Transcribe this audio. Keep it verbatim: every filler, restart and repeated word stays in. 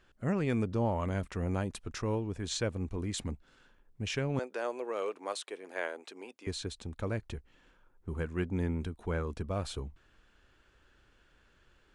Early in the dawn, after a night's patrol with his seven policemen, Michel went down the road, musket in hand, to meet the assistant collector, who had ridden in to quell Tibasso.